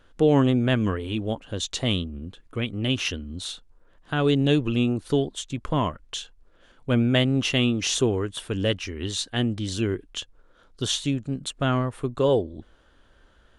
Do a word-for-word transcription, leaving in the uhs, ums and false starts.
borne in memory what has tamed great nations, how ennobling thoughts depart, when men change swords for ledgers and desert the student's power for gold.